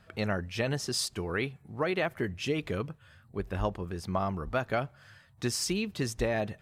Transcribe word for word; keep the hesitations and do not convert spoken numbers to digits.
In our Genesis story, right after Jacob, with the help of his mom Rebekah, deceived his dad